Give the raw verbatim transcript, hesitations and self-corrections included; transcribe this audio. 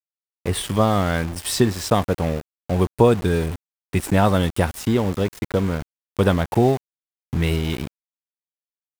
est souvent euh, difficile, c'est ça en fait. On on veut pas de d'itinérance dans notre quartier. On dirait que c'est comme euh, pas dans ma cour, mais